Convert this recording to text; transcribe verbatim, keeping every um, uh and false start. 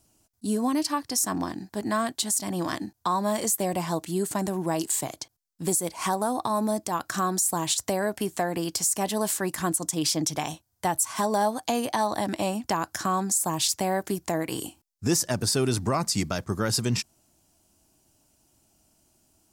You want to talk to someone, but not just anyone. Alma is there to help you find the right fit. Visit helloalma.com slash therapy thirty to schedule a free consultation today. That's helloalma.com slash therapy thirty. This episode is brought to you by Progressive Insurance.